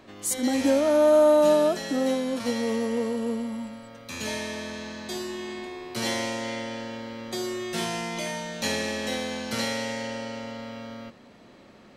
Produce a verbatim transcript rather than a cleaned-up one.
さまよう